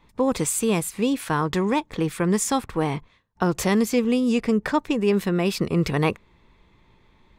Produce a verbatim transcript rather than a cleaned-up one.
export a C S V file directly from the software. Alternatively, you can copy the information into an Excel